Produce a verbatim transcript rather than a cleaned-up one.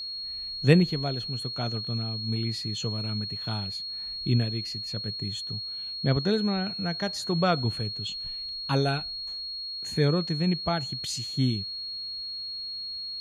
Δεν είχε βάλει ας πούμε, στο κάδρο το να μιλήσει σοβαρά με τη Χάς ή να ρίξει τις απαιτήσεις του. Με αποτέλεσμα να, να κάτσει στον πάγκο φέτος. Αλλά θεωρώ ότι δεν υπάρχει ψυχή